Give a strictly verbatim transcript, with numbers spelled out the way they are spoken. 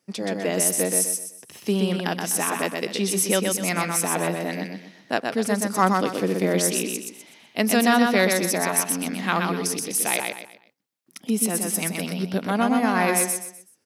this, this theme of the Sabbath, that Jesus healed this man on the Sabbath, and that presents a conflict for the Pharisees. And so now the Pharisees are asking him how he received his sight. He says the same thing. He put mud on my eyes,